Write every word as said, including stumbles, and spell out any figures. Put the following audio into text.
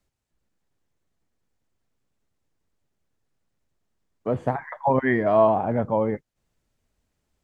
بس حاجه قويه، اه حاجه قويه.